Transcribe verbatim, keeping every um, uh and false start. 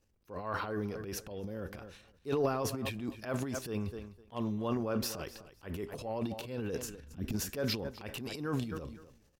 for our hiring at Baseball America. It allows me to do everything on one website. I get quality candidates. I can schedule them. I can interview them.